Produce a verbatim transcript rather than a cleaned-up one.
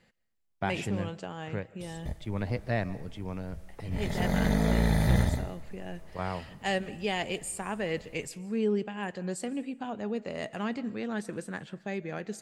Makes me want to die. Crits. Yeah. Do you want to hit them or do you want to hit them and yourself? Yeah. Wow. Um. Yeah, it's savage. It's really bad, and there's so many people out there with it, and I didn't realize it was an actual phobia. I just